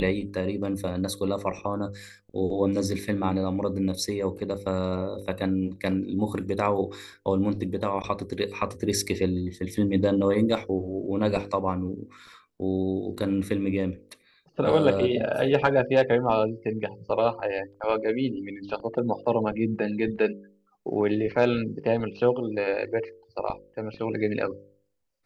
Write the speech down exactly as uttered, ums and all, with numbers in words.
العيد تقريبا، فالناس كلها فرحانه، وهو منزل فيلم عن الامراض النفسيه وكده. ف... فكان كان المخرج بتاعه او المنتج بتاعه حاطط ري- حاطط ريسك في ال- في الفيلم ده انه ينجح، و... ونجح طبعا، و... وكان فيلم جامد. بس انا اقول لك آه، ايه، اي حاجه فيها كريم عبد العزيز تنجح بصراحه. يعني هو جميل، من الشخصيات المحترمه جدا جدا، واللي فعلا بتعمل شغل بيرفكت، بصراحه بتعمل شغل جميل قوي.